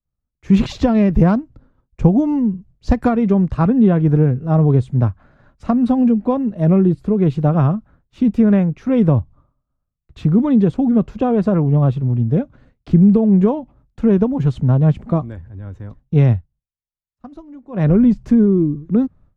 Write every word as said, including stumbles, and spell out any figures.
주식시장에 대한 조금 색깔이 좀 다른 이야기들을 나눠보겠습니다. 삼성증권 애널리스트로 계시다가 시티은행 트레이더, 지금은 이제 소규모 투자회사를 운영하시는 분인데요. 김동조 트레이더 모셨습니다. 안녕하십니까? 네, 안녕하세요. 예. 삼성증권 애널리스트는